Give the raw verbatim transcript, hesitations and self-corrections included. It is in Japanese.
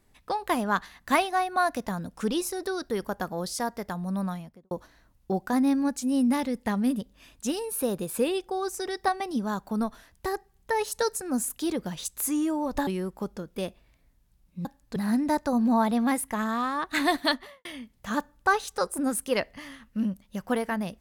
今回は海外マーケターのクリス・ドゥという方がおっしゃってたものなんやけど、お金持ちになるために、人生で成功するためにはこのたった一つのスキルが必要だということで、何だと思われますか？たった一つのスキル、うん、いやこれがね